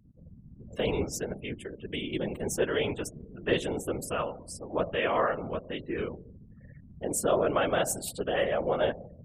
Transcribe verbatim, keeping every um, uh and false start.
things in the future, to be even considering just the visions themselves and what they are and what they do. And so in my message today, I want to